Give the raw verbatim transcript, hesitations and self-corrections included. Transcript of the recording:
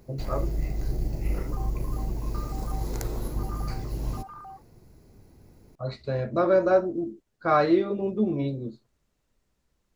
Faz tempo. Na verdade, caiu num domingo.